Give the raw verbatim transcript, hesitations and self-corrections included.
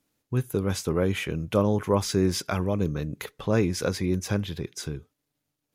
With the restoration, Donald Ross's Aronimink plays as he intended it to.